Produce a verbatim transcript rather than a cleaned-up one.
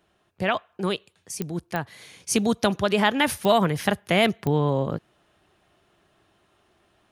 Però noi si butta, si butta un po' di carne al fuoco nel frattempo.